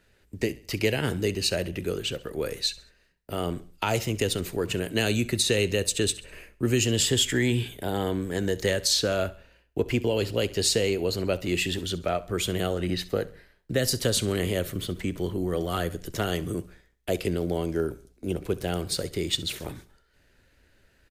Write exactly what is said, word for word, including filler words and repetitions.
they, to get on, they decided to go their separate ways. Um, I think that's unfortunate. Now, you could say that's just revisionist history, um, and that that's uh, what people always like to say. It wasn't about the issues, it was about personalities. But that's a testimony I have from some people who were alive at the time who I can no longer, you know, put down citations from.